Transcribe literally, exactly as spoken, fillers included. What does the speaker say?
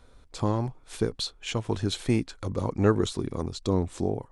Tom Phipps shuffled his feet about nervously on the stone floor.